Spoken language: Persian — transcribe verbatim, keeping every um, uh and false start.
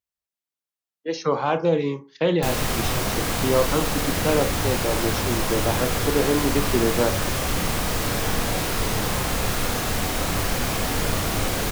یه شوهر داریم، خیلی حسودیش میشه. قیافم کوچیک‌تر از خودم نشون میده و همیشه بهم میگه پیرزن.